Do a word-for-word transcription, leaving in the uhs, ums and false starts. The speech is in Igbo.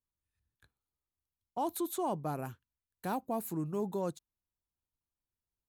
Ọtụtụ ọbara ka a kwafuru n'oge ọchịchị